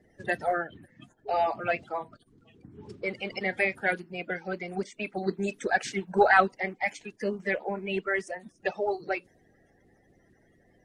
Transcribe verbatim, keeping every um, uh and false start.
that are uh, like um, in, in, in a very crowded neighborhood, in which people would need to actually go out and actually kill their own neighbors, and the whole like